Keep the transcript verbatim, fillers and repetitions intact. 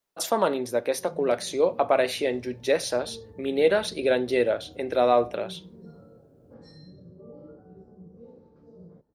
Els retrats femenins d'aquesta col·lecció apareixien jutgesses, mineres i grangeres, entre d'altres.